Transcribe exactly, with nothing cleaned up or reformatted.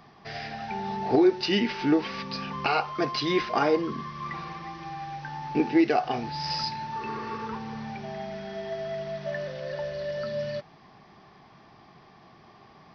Hol tief Luft, atme tief ein und wieder aus.